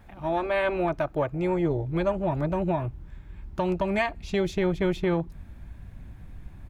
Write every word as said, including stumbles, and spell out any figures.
เพราะว่าแม่มัวแต่ปวดนิ้วอยู่ไม่ต้องห่วงไม่ต้องห่วงตรงตรงเนี้ยชิวชิวชิวชิว